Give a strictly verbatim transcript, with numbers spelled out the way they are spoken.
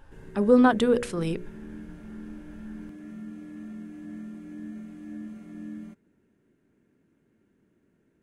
I will not do it, Philippe.